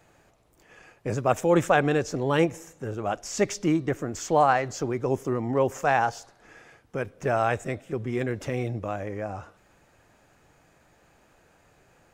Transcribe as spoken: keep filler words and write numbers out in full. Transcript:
It's about forty-five minutes in length. There's about sixty different slides, so we go through them real fast. But uh, I think you'll be entertained by uh,